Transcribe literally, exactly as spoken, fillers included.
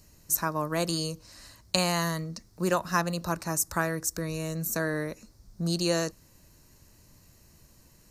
have already, and we don't have any podcast prior experience or media